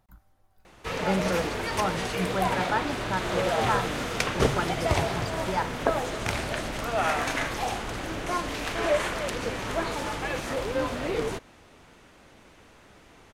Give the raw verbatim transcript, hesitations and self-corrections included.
Dentro del cajón encuentra varias cartas de carne, los cuales desea asociar.